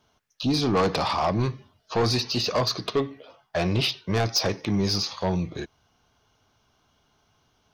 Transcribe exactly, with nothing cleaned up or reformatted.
Diese Leute haben, vorsichtig ausgedrückt, ein nicht mehr zeitgemäßes Frauenbild.